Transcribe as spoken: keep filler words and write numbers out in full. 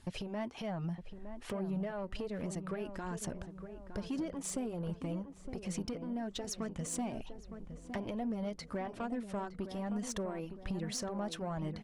if he meant him, for you know Peter is a great gossip. But he didn't say anything, because he didn't know just what to say. And in a minute, Grandfather Frog began the story Peter so much wanted.